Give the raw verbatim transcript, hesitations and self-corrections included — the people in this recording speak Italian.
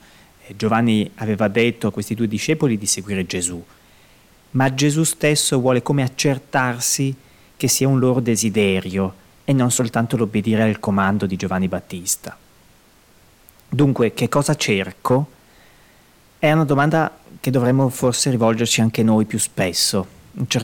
Giovanni aveva detto a questi due discepoli di seguire Gesù, ma Gesù stesso vuole come accertarsi che sia un loro desiderio e non soltanto l'obbedire al comando di Giovanni Battista. Dunque, che cosa cerco? È una domanda che dovremmo forse rivolgerci anche noi più spesso.